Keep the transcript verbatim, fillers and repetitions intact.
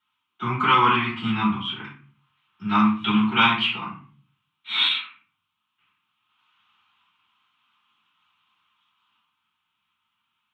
どのくらい割引になるのそれ。なん、どのくらいの期間？